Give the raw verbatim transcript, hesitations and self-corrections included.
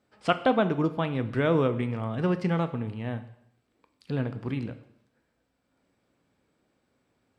சட்டை பேண்ட் கொடுப்பாங்க ப்ரோ அப்படிங்கிறான். இதை வச்சு என்னடா பண்ணுவீங்க? இல்லை எனக்கு புரியல.